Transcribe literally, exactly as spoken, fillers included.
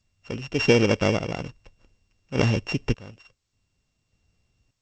Se oli sitten selvä tavallaan, että no lähet sitten kanssa.